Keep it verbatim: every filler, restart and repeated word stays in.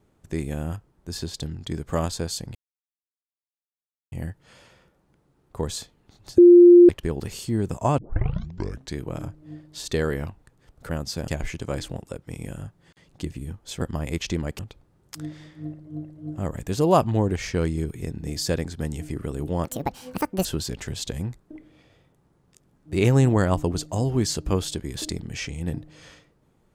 the uh, the system do the processing here. Of course, I'd like to be able to hear the audio to uh, stereo ground sound. Capture device won't let me uh, give you sort my H D M I count. Alright, there's a lot more to show you in the settings menu if you really want to, but I thought this was interesting. The Alienware Alpha was always supposed to be a Steam machine, and